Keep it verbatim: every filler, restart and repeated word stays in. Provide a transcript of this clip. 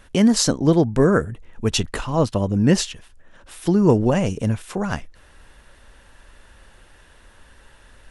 innocent little bird, which had caused all the mischief, flew away in a fright.